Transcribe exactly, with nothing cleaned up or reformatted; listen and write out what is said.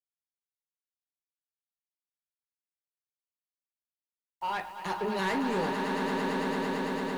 A un año.